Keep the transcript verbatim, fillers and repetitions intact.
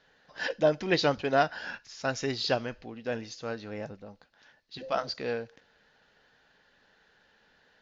Dans tous les championnats, ça ne s'est jamais produit dans l'histoire du Real. Donc, je pense que